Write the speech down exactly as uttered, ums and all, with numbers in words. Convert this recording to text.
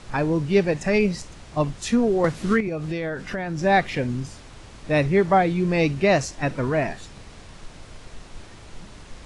I will give a taste of two or three of their transactions, that hereby you may guess at the rest.